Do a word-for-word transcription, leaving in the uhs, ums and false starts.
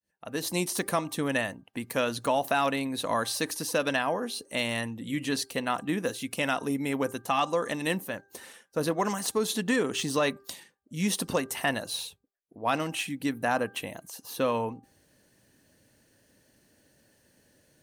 Uh, this needs to come to an end because golf outings are six to seven hours and you just cannot do this. You cannot leave me with a toddler and an infant. So I said, what am I supposed to do? She's like, you used to play tennis. Why don't you give that a chance? So